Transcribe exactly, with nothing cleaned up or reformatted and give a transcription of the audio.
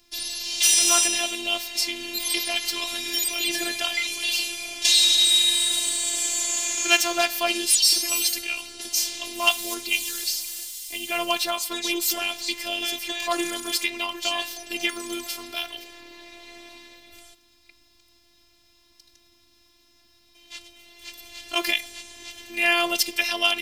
I'm not gonna have enough to get back to one hundred, but he's gonna die anyways. But that's how that fight is supposed to go. It's a lot more dangerous. And you gotta watch out for wing flap, because if your party members get knocked off, they get removed from battle. Okay, now let's get the hell out of here.